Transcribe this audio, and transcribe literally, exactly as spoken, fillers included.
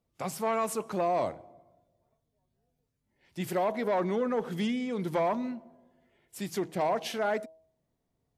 Das war also klar. Die Frage war nur noch, wie und wann sie zur Tat schreitet.